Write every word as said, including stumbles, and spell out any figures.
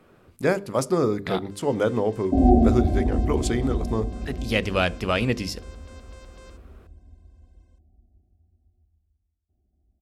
Ja, det var sådan noget klokken ja. to om natten over på, hvad hed det dengang, Blå Scene eller sådan noget? Ja, det var, det var en af de